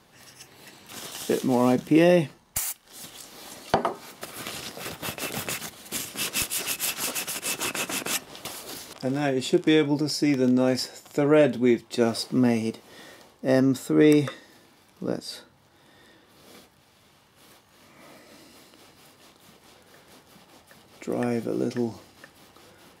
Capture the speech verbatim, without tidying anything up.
Bit more I P A. And now you should be able to see the nice thread we've just made. M three, let's drive a little